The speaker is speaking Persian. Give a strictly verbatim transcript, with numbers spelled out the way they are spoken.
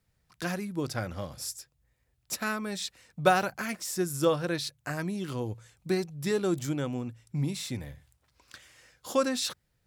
غریب و تنهاست. طعمش برعکس ظاهرش عمیق و به دل و جونمون میشینه. خودش